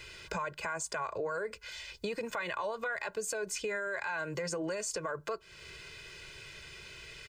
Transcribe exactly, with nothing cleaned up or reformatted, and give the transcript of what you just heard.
podcast dot org. You can find all of our episodes here. Um, there's a list of our book